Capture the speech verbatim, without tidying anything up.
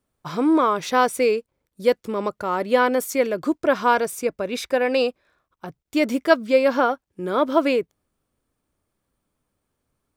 अहम् आशासे यत् मम कार्यानस्य लघुप्रहारस्य परिष्करणे अत्यधिकव्ययः न भवेत्।